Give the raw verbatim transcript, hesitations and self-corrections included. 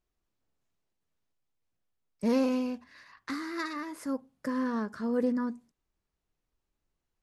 えー、ああ、そっか、香りの、